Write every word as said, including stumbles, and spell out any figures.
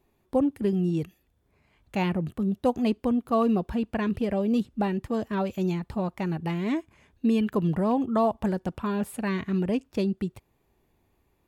ពន្ធគ្រឿងញៀនការរំពឹងទុកនៃពន្ធគយ ยี่สิบห้าเปอร์เซ็นต์ នេះបានធ្វើឲ្យអាជ្ញាធរកាណាដាមានគម្រោងដកផលិតផលស្រាអាមេរិកចេញពី